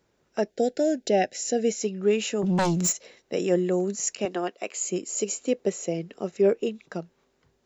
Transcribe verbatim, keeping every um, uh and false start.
A total debt servicing ratio means that your loans cannot exceed sixty percent of your income.